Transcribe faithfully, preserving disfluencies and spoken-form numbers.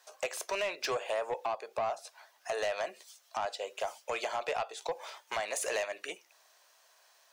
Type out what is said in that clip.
exponent जो है वो आपके पास इलेवन आ जाएगा और यहाँ पे आप इसको माइनस इलेवन भी